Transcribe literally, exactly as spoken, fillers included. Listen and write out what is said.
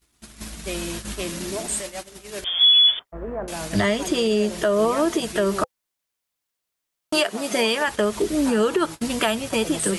thì que no se le ha vendido el... Đấy thì tớ thì tớ có nghiệm như thế và tớ cũng nhớ được những cái như thế thì tớ